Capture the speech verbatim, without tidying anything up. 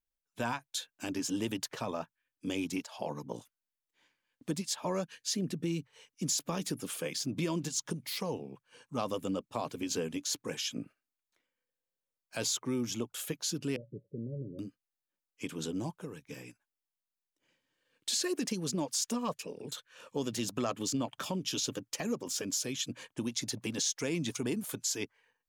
That and his livid colour made it horrible. But its horror seemed to be in spite of the face and beyond its control, rather than a part of his own expression. As Scrooge looked fixedly at the phenomenon, it was a knocker again. To say that he was not startled, or that his blood was not conscious of a terrible sensation to which it had been a stranger from infancy,